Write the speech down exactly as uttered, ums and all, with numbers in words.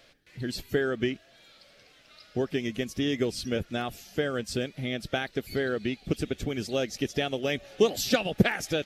Here's Farabee working against Eaglesmith. Now Ferentsen hands back to Farabee, puts it between his legs, gets down the lane. Little shovel pass to